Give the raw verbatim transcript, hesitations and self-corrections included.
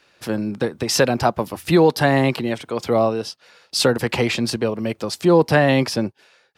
and they sit on top of a fuel tank, and you have to go through all this certifications to be able to make those fuel tanks. And